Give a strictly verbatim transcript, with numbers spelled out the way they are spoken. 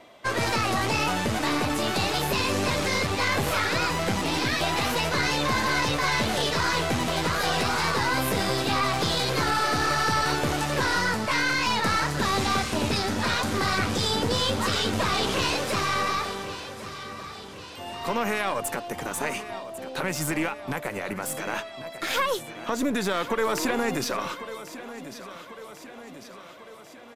この部屋を使ってください。試し刷りは中にありますから。はい。初めてじゃこれは知らないでしょう。